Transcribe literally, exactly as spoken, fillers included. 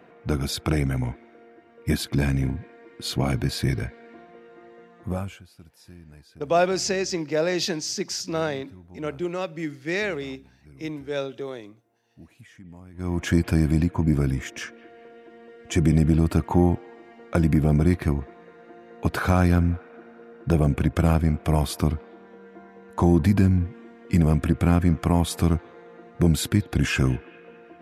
da ga sprejmemo, je sklenil svoje besede. Vaše srce naj se... The Bible says in Galatians six nine, you know, do not be weary in well-doing. V hiši mojega očeta je veliko bivališč. Če bi ne bilo tako, ali bi vam rekel, odhajam, da vam pripravim prostor. Ko odidem in vam pripravim prostor, bom spet prišel